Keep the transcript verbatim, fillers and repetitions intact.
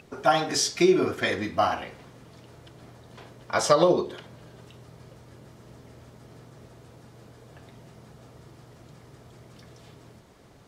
Thanksgiving for everybody. A salute.